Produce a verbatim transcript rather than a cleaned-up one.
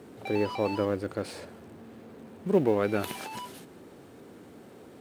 Приехал отдавать заказ. Брубовой, да.